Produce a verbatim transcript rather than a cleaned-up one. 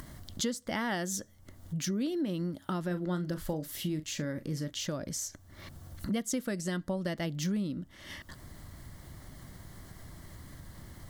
Just as dreaming of a wonderful future is a choice. Let's say, for example, that I dream